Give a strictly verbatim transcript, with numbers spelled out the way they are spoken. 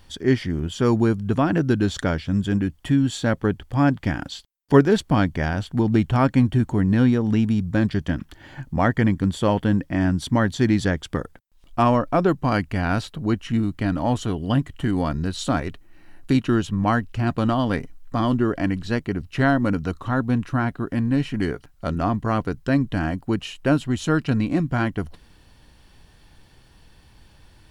issues, so we've divided the discussions into two separate podcasts. For this podcast, we'll be talking to Cornelia Levy-Benchiton, marketing consultant and smart cities expert. Our other podcast, which you can also link to on this site, features Mark Campanale, founder and executive chairman of the Carbon Tracker Initiative, a nonprofit think tank which does research on the impact of